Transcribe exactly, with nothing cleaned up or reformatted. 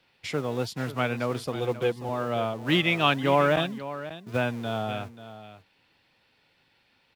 I'm sure the listeners might have noticed a little bit more uh, reading on your end than uh,